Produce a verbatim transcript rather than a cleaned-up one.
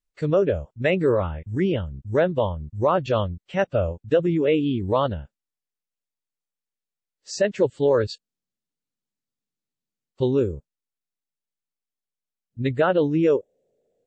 Komodo, Manggarai, Riung, Rembang, Rajang, Kepo, Wae Rana. Central Flores, Palu, Nagata Leo,